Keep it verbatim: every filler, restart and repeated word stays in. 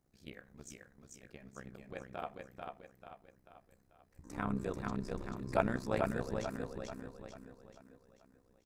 here. Let's here. Let's again bring the width up, width up, width up, width up, width up. Town village, town village, Gunners Lake, Gunners Lake, Gunners Lake, Gunners Lake.